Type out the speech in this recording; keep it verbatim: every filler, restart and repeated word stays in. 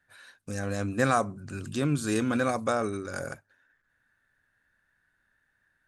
يعني بنلعب الجيمز، يا اما نلعب بقى ال-